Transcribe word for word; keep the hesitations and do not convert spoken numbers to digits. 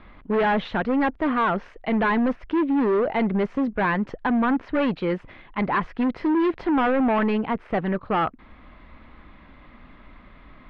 We are shutting up the house, and I must give you and Missus Brant a month's wages and ask you to leave tomorrow morning at seven o'clock.